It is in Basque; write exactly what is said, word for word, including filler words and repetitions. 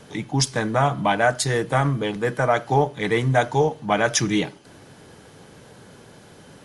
ikusten da baratzeetan berdetarako ereindako baratzuria.